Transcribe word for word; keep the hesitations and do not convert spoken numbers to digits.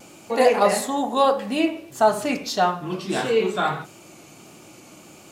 al sugo di salsiccia. Lucia, sì. Scusa.